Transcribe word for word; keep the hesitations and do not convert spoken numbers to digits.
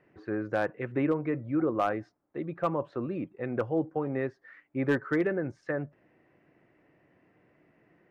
is that if they don't get utilized, they become obsolete. And the whole point is either create an incentive